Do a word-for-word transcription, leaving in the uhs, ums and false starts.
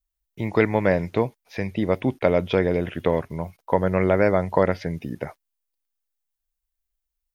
In quel momento sentiva tutta la gioia del ritorno, come non l'aveva ancora sentita.